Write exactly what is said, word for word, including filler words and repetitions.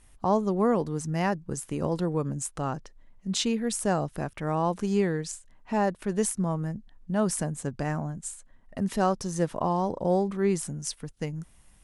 All the world was mad, was the older woman's thought, and she herself, after all the years, had for this moment no sense of balance, and felt as if all old reasons for things